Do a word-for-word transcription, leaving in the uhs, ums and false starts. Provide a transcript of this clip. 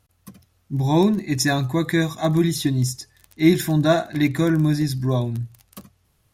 Brown était un quaker abolitionniste, et il fonda l'école Moses Brown.